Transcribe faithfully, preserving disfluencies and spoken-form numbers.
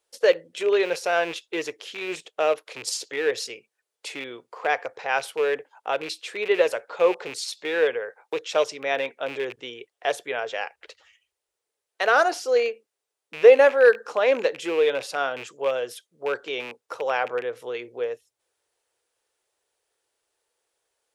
that Julian Assange is accused of conspiracy to crack a password. Um, he's treated as a co-conspirator with Chelsea Manning under the Espionage Act. And honestly, they never claimed that Julian Assange was working collaboratively with